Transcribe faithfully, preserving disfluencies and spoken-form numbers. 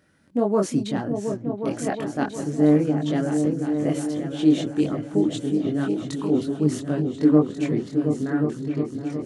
nor was he jealous, except that Caesarian jealousy, lest she should be unfortunate enough to cause a whisper derogatory to his married dignity.